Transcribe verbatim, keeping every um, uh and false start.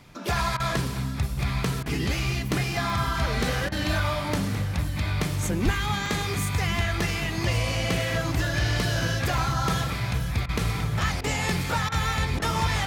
Gone, you leave me all alone. So now I'm standing in the dark. I can't find no